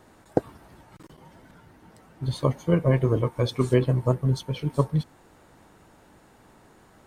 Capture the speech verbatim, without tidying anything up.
The software I develop has to build and run on a special company server.